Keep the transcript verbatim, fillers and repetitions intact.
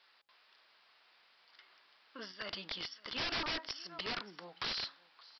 зарегистрировать sberbox